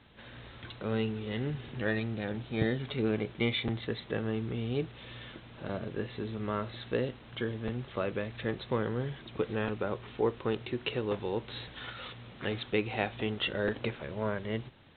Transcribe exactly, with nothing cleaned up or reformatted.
going in, running down here to an ignition system I made. Uh, this is a MOSFET driven flyback transformer. It's putting out about four point two kilovolts. Nice big half inch arc if I wanted.